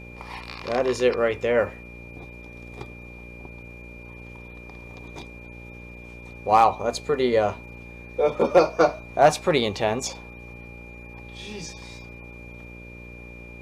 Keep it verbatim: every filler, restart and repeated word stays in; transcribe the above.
that is it right there. Wow, that's pretty, uh, that's pretty intense. Jesus.